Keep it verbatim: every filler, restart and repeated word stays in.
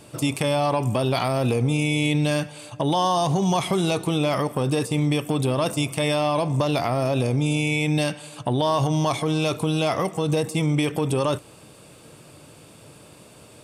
يا رب العالمين. اللهم حل كل عقدة بقدرتك يا رب العالمين. اللهم حل كل عقدة بقدرتك